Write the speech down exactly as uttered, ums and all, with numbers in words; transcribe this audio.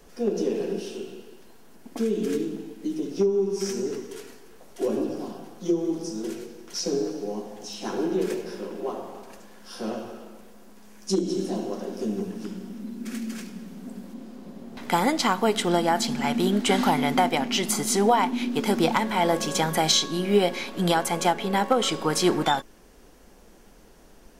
各界人士对于一个优质文化、优质生活强烈的渴望和尽己在我的一个努力。感恩茶会除了邀请来宾、捐款人代表致辞之外，也特别安排了即将在十一月应邀参加 Pina Bausch 国际舞蹈